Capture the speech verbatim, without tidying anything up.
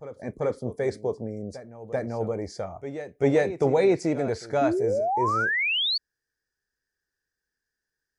put up and put up some Facebook memes that nobody, that nobody saw. saw. But yet, but yet the way it's even discussed is is.